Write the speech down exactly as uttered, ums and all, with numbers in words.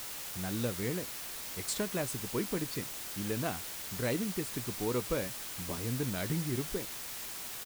நல்ல வேளை எக்ஸ்ட்ரா கிளாஸுக்கு போய் படிச்சேன், இல்லனா டிரைவிங் டெஸ்டுக்கு போறப்ப பயந்து நடுங்கி இருப்பேன்.